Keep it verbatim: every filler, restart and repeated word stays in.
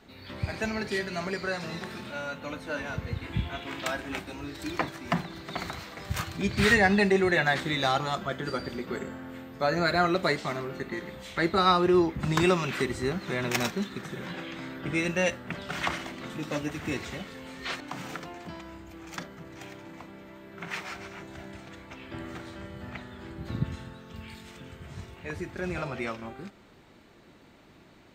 അച്ഛൻ നമ്മൾ ചെയ്തിട്ട് നമ്മളിവിടെ മുമ്പ് തുളച്ച അതിനകത്തേക്ക് ആ താരത്തിലേക്ക് നമ്മൾ തീ ചെയ്യാം. ഈ തീരെ രണ്ട് എൻഡിലൂടെയാണ് ആക്ച്വലി ലാർവ മറ്റൊരു ബക്കറ്റിലേക്ക് വരും. അപ്പോൾ അതിന് വരാനുള്ള പൈപ്പാണ് നമ്മൾ സെറ്റ് ചെയ്തിരിക്കുന്നത്. പൈപ്പ് ആ ഒരു നീളം അനുസരിച്ച് വേണം ഇതിനകത്ത് ഫിക്സ് ചെയ്യാൻ. ഇപ്പോൾ ഇതിൻ്റെ ഒരു പകുതിക്ക് വെച്ച് ഏകദേശം ഇത്ര നീളം മതിയാവും നമുക്ക്.